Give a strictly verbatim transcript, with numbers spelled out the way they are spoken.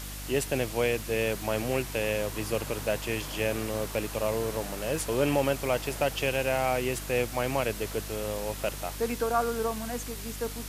Este nevoie de mai multe resorturi de acest gen pe litoralul românesc. În momentul acesta cererea este mai mare decât oferta. Pe litoralul românesc există puțin